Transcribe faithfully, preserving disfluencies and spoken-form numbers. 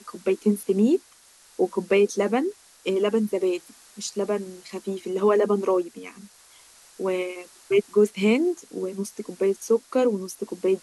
كوبايتين سميد وكوباية لبن، إيه لبن زبادي مش لبن خفيف اللي هو لبن رايب يعني، وكوباية جوز هند ونص كوباية سكر ونص كوباية